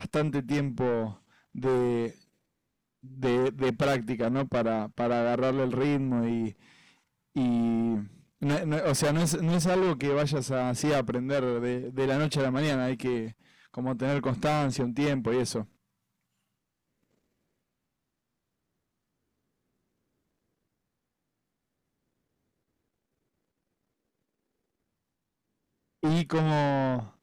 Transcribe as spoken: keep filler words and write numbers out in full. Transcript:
bastante tiempo de, de, de práctica, ¿no? Para, para agarrarle el ritmo y, y no, no, o sea, no es, no es algo que vayas a, así a aprender de, de la noche a la mañana, hay que como tener constancia, un tiempo y eso. Y como